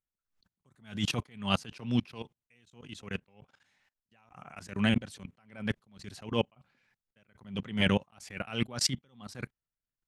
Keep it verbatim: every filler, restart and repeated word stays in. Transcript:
porque me has dicho que no has hecho mucho eso y sobre todo ya hacer una inversión tan grande como es irse a Europa. Te recomiendo primero hacer algo así, pero más cercano